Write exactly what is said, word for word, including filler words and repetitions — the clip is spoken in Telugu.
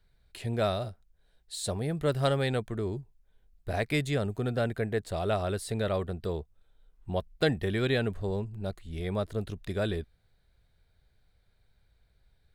ముఖ్యంగా సమయం ప్రధానమైనప్పుడు ప్యాకేజీ అనుకున్న దానికంటే చాలా ఆలస్యంగా రావడంతో మొత్తం డెలివరీ అనుభవం నాకు ఏమాత్రం తృప్తిగా లేదు.